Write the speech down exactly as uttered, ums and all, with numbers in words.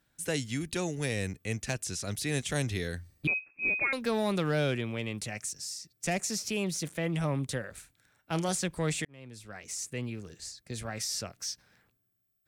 that you don't win in Texas. I'm seeing a trend here. You don't go on the road and win in Texas. Texas teams defend home turf. Unless, of course, your name is Rice. Then you lose because Rice sucks.